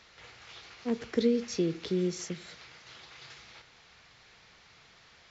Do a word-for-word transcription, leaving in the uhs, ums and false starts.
открытие кейсов